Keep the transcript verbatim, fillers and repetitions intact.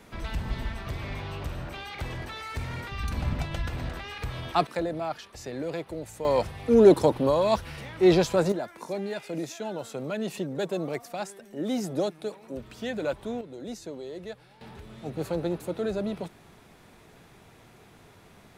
Après les marches, c'est le réconfort ou le croque-mort et je choisis la première solution dans ce magnifique bed and breakfast, l'Isdot, au pied de la tour de Lieseweg. On peut faire une petite photo les amis pour